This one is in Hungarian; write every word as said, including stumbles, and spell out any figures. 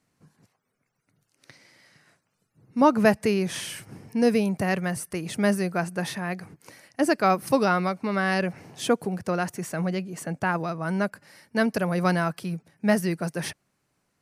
Magvetés, növénytermesztés, mezőgazdaság. Ezek a fogalmak ma már sokunktól azt hiszem, hogy egészen távol vannak. Nem tudom, hogy van-e, aki mezőgazdaság